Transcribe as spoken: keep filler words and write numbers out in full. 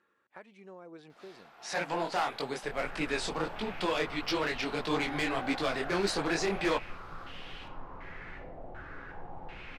Servono tanto queste partite, soprattutto ai più giovani giocatori meno abituati. Abbiamo visto per esempio